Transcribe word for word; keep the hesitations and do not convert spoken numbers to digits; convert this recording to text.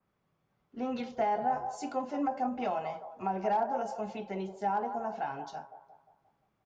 L'Inghilterra si conferma campione, malgrado la sconfitta iniziale con la Francia.